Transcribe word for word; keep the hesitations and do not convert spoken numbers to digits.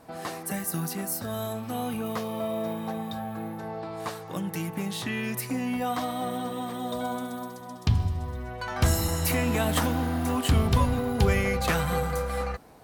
在走街算老友，望地便是天涯。天涯处，无处不为家。